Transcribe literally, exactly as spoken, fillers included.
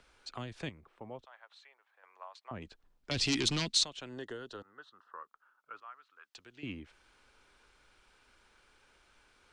I think, from what I have seen of him last night, that he is not such a niggard and misanthrope as I was led to believe.